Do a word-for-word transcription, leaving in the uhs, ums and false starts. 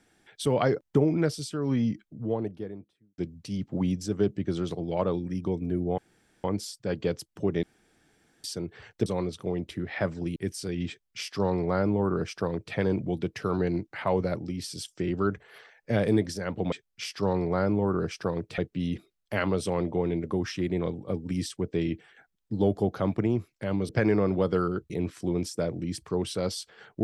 So I don't necessarily want to get into the deep weeds of it because there's a lot of legal nuance that gets put in, and Amazon is going to heavily, it's a strong landlord or a strong tenant will determine how that lease is favored. Uh, an example, strong landlord or a strong type be Amazon going and negotiating a, a lease with a local company, Amazon, depending on whether influence that lease process.